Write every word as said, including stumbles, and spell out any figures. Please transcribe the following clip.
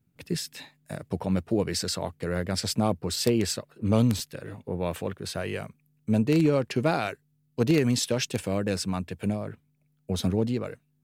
faktiskt på att komma på vissa saker och är ganska snabb på att se mönster och vad folk vill säga. Men det gör tyvärr, och det är min största fördel som entreprenör och som rådgivare,